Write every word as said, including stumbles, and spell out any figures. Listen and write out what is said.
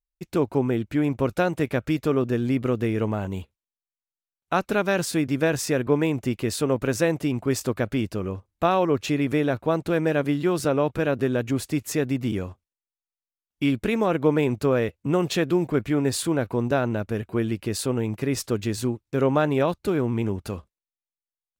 detto come il più importante capitolo del libro dei Romani. Attraverso i diversi argomenti che sono presenti in questo capitolo, Paolo ci rivela quanto è meravigliosa l'opera della giustizia di Dio. Il primo argomento è: non c'è dunque più nessuna condanna per quelli che sono in Cristo Gesù, Romani otto e un minuto.